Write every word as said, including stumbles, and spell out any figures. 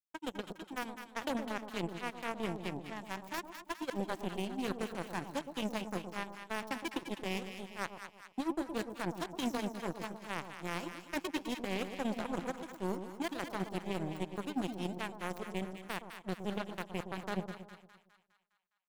Các lực lượng chức năng đã đồng loạt triển khai cao điểm kiểm tra giám sát, phát hiện và xử lý nhiều cơ sở sản xuất kinh doanh khẩu trang và trang thiết bị y tế vi phạm. Những vụ việc sản xuất kinh doanh khẩu trang giả, nhái, trang thiết bị y tế không rõ nguồn gốc xuất xứ, nhất là trong thời điểm dịch covid mười chín đang có diễn biến phức tạp, được dư luận đặc biệt quan tâm.